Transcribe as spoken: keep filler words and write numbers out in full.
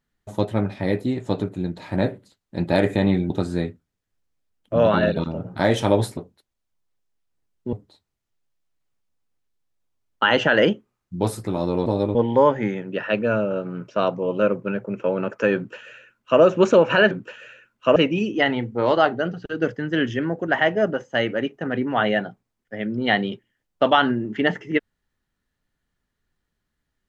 فترة من حياتي فترة الامتحانات، انت عارف يعني الموضوع ازاي. اه، عارف ب- طبعا. عايش على بسط. عايش على ايه؟ بسط العضلات عضلات. والله دي حاجة صعبة، والله ربنا يكون في عونك. طيب خلاص، بص، هو في حالة خلاص دي يعني بوضعك ده انت تقدر تنزل الجيم وكل حاجة، بس هيبقى ليك تمارين معينة. فاهمني يعني؟ طبعا في ناس كتير